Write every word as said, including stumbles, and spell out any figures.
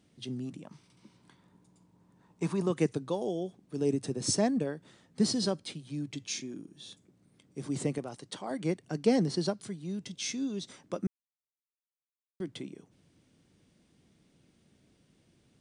in medium. If we look at the goal related to the sender, this is up to you to choose. If we think about the target, again, this is up for you to choose, but to you.